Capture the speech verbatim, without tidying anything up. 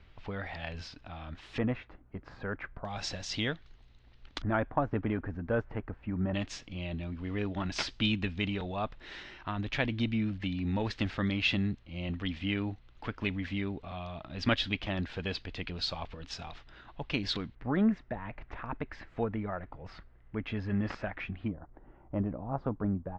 software has um, finished its search process here. Now I paused the video because it does take a few minutes, and uh, we really want to speed the video up um, to try to give you the most information and review, quickly review uh, as much as we can for this particular software itself. Okay, so it brings back topics for the articles, which is in this section here, and it also brings back